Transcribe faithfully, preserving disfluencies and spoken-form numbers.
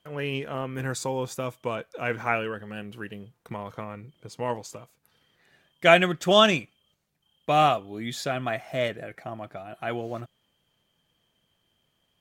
um, in her solo stuff, but I highly recommend reading Kamala Khan, Miz Marvel stuff. Guy number twenty. Bob, will you sign my head at Comic-Con? I will one.